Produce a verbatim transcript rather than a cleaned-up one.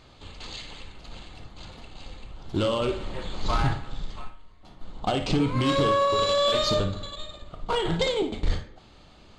Lol. I killed Mika by accident.